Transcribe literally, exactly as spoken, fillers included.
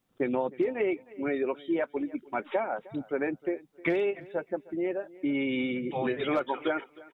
que no tiene una ideología política marcada, simplemente cree en Sebastián Piñera y le dieron la confianza